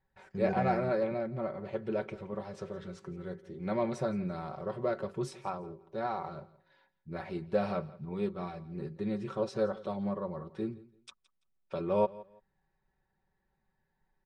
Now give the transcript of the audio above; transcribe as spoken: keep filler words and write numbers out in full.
يعني انا انا اسكندرية. يعني انا بحب الاكل فبروح اسافر عشان اسكندريه كتير، انما مثلا اروح بقى كفسحه وبتاع ناحيه دهب نويبع الدنيا دي خلاص هي رحتها مره مرتين. فاللي هو